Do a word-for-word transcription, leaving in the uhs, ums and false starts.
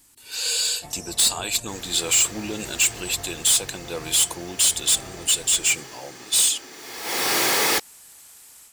Die Bezeichnung dieser Schulen entspricht den Secondary Schools des angelsächsischen Raumes.